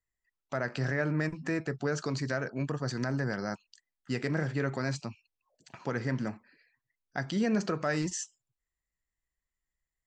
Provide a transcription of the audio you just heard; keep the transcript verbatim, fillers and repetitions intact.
para que realmente te puedas considerar un profesional de verdad. ¿Y a qué me refiero con esto? Por ejemplo, aquí en nuestro país